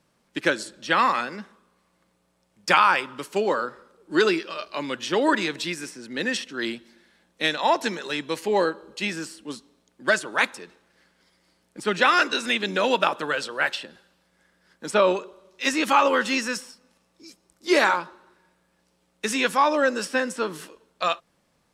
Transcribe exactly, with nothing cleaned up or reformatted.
Because John died before really a majority of Jesus' ministry and ultimately before Jesus was resurrected. And so John doesn't even know about the resurrection. And so is he a follower of Jesus? Yeah. Is he a follower in the sense of uh,